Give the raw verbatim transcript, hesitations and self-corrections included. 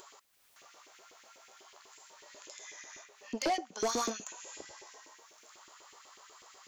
Dead Blonde.